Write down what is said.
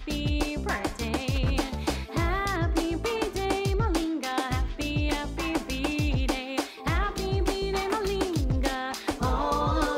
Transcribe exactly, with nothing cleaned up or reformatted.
Happy birthday, happy B-Day, Malinga. Happy, happy B-Day, happy B-Day, Malinga. Oh.